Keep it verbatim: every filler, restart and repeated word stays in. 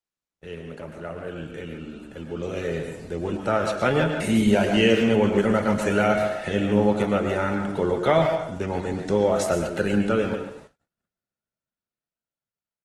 Eh, me cancelaron el, el, el vuelo de, de vuelta a España y ayer me volvieron a cancelar el nuevo que me habían colocado, de momento hasta el treinta de mayo.